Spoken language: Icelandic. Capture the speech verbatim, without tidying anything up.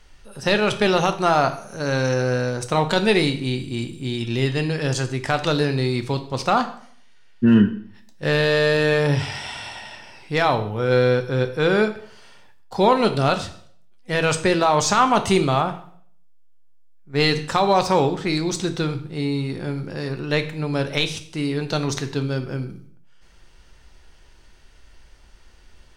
þeir eru að spila þarna uh, strákarnir í, í, í, í liðinu, eða sérst í karlaliðinu í fótbolta mm. uh, já uh, uh, uh, konurnar eru að spila á sama tíma við K A Þór í úrslitum í um, leik númer eitt í undanúrslitum um, um